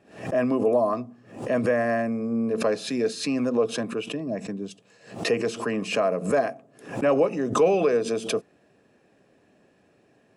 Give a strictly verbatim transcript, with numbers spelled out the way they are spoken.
and move along. And then if I see a scene that looks interesting, I can just take a screenshot of that. Now, what your goal is, is to